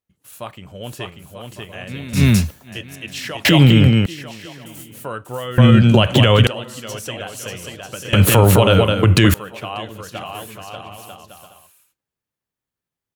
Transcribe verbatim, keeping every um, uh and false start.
fucking haunting, fucking haunting, and mm. it's it's shocking, shocking for a grown, like you know, adult, you know, to see that scene, but and for what it would do for a child, for a child.